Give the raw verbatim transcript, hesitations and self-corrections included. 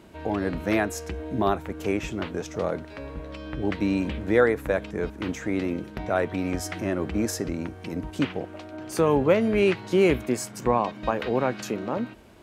or an advanced modification of this drug will be very effective in treating diabetes and obesity in people. So when we give this drug by oral treatment,